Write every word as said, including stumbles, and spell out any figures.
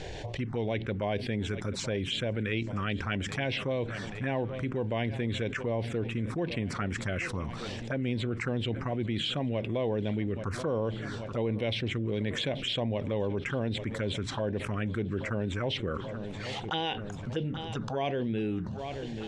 People like to buy things at, let's say, seven, eight, nine times cash flow. Now people are buying things at twelve, thirteen, fourteen times cash flow. That means the returns will probably be somewhat lower than we would prefer, though investors are willing to accept somewhat lower returns because it's hard to find good returns elsewhere. Uh, the, the broader mood